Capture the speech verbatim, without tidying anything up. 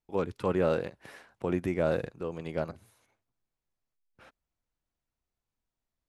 poco de la historia de política de, dominicana.